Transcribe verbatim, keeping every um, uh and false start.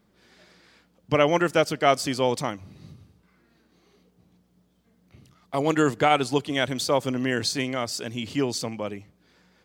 But I wonder if that's what God sees all the time. I wonder if God is looking at himself in a mirror, seeing us, and he heals somebody.